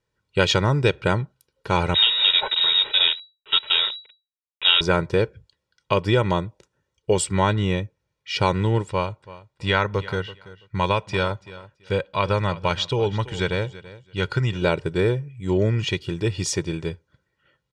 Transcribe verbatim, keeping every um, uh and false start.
Yaşanan deprem Kahramanmaraş, Gaziantep, Adıyaman, Osmaniye, Şanlıurfa, Diyarbakır, Malatya ve Adana başta olmak üzere yakın illerde de yoğun şekilde hissedildi.